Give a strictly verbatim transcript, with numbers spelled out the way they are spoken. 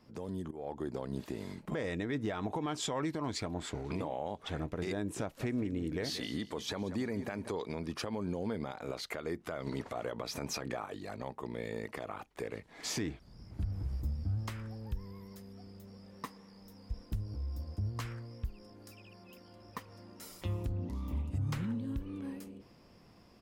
ad ogni luogo ed ogni tempo. Bene, vediamo, come al solito non siamo soli. No. C'è una presenza e... femminile. Sì, possiamo, possiamo dire, dire intanto, non diciamo il nome, ma la scaletta mi pare abbastanza gaia, no? Come carattere. Sì.